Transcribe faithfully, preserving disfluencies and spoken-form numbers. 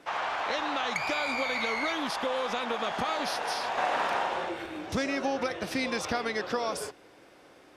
In they go, Willie le Roux scores under the posts. Plenty of All Black defenders coming across.